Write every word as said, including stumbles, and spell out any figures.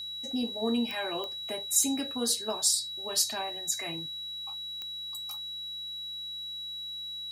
Sydney Morning Herald that Singapore's loss was Thailand's gain.